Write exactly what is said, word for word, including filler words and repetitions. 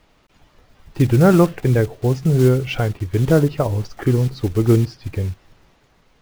Die dünne Luft in der großen Höhe scheint die winterliche Auskühlung zu begünstigen.